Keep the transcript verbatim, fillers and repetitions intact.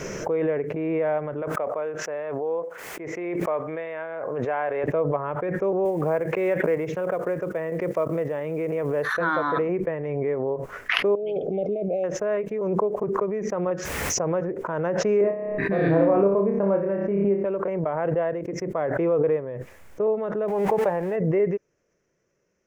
कोई लड़की या मतलब कपल्स है वो किसी पब में या जा रहे हैं तो वहां पे तो वो घर के या ट्रेडिशनल कपड़े तो पहन के पब में जाएंगे नहीं, अब वेस्टर्न हाँ कपड़े ही पहनेंगे वो। तो मतलब ऐसा है कि उनको खुद को भी समझ समझ आना चाहिए और घर वालों को भी समझना चाहिए कि चलो कहीं बाहर जा रहे किसी पार्टी वगैरह में तो मतलब उनको पहनने दे